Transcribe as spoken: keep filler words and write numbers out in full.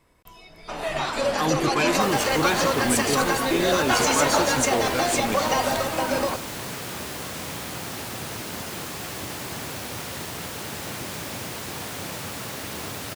Aunque parecen oscuras y tormentosas, tienden a disiparse sin provocar tormenta.